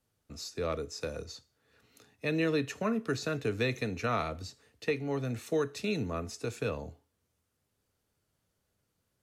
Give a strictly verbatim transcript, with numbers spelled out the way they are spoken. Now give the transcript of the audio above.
the audit says. And nearly twenty percent of vacant jobs take more than fourteen months to fill.